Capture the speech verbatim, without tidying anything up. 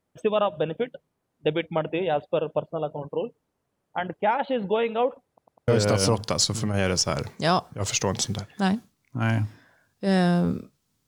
receiver of benefit debit ಮಾಡ್ತೀವಿ as per personal account rule and cash is going out. Jag är statsråtta så för mig är det så här. Ja. Jag förstår inte sånt där. Nej. Nej. Uh,